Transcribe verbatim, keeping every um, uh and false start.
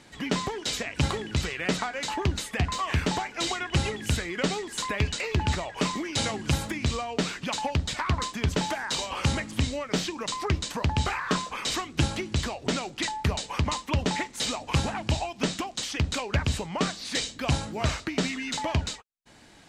Be booty, goofy, that's how they crew stay. Biting whatever you say, the moose stay ego. We know the stilo, your whole character's foul. Makes me wanna shoot a free throw. Bow! From the get-go, no get-go. My flow hits slow. Wherever all the dope shit go, that's where my shit go. Be